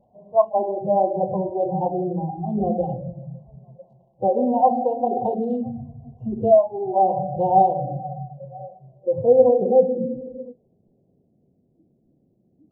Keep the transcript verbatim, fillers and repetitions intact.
فقد فاز فوزا عظيما. أما بعد، فإن أصدق الحديث كتاب الله تعالى، وخير الهدي